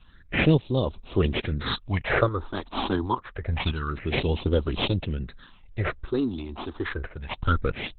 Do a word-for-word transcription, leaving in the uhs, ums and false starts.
Self-love, for instance, which some affect so much to consider as the source of every sentiment, is plainly insufficient for this purpose.